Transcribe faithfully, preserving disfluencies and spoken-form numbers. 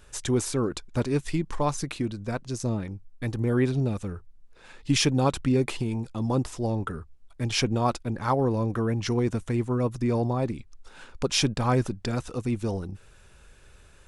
to assert that if he prosecuted that design and married another, he should not be a king a month longer, and should not an hour longer enjoy the favor of the Almighty, but should die the death of a villain.